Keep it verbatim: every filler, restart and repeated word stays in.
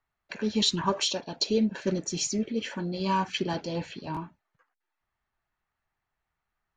Die griechische Hauptstadt Athen befindet sich südlich von Nea Philadelphia.